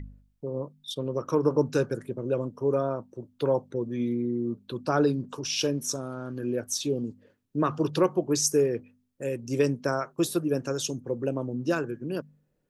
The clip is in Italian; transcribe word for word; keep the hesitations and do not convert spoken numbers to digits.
Sono sono d'accordo con te perché parliamo ancora purtroppo di totale incoscienza nelle azioni, ma purtroppo queste ehm, diventa questo diventa adesso un problema mondiale perché noi